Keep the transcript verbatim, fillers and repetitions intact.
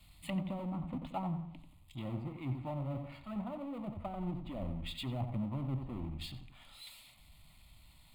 Saint Joe Matip Sam. Yeah, he's, he's one of those. I mean, how many other famous Joes do you reckon of other teams